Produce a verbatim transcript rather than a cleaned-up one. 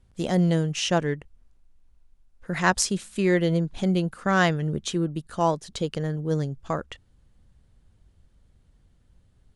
The unknown shuddered. Perhaps he feared an impending crime in which he would be called to take an unwilling part.